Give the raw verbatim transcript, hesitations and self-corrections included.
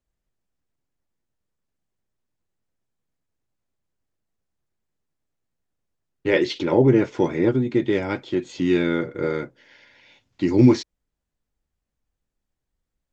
Ja, ich glaube, der vorherige, der hat jetzt hier äh, die Homos